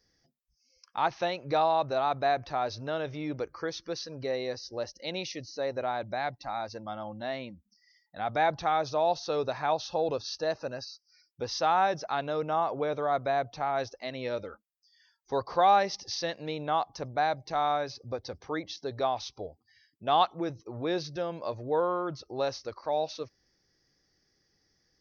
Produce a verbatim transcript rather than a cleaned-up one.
I thank God that I baptized none of you but Crispus and Gaius, lest any should say that I had baptized in mine own name. And I baptized also the household of Stephanas. Besides, I know not whether I baptized any other. For Christ sent me not to baptize, but to preach the gospel, not with wisdom of words, lest the cross of